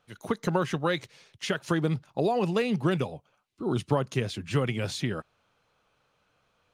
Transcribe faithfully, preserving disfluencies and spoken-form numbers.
A quick commercial break. Chuck Freeman, along with Lane Grindle, Brewers broadcaster, joining us here.